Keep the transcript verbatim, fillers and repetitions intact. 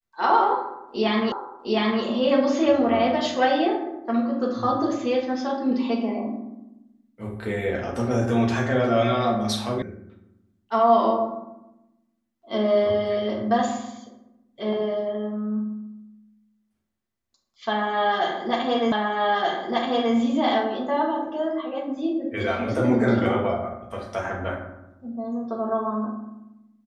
اه يعني يعني هي بص هي مرعبة شوية، انت ممكن تتخض، بس هي في نفس الوقت مضحكة يعني. اوكي، اعتقد هتبقى مضحكة بقى لو انا بلعب مع صحابي. اه اه. اوكي. آه، بس آم، فلا هي لذ... لا هي لذيذة قوي. انت بقى بعد كده الحاجات دي ايه ده، عامة بتتبسط ان ممكن هي، اجربها، اعتقد هحبها. انت لازم تجربها عامة.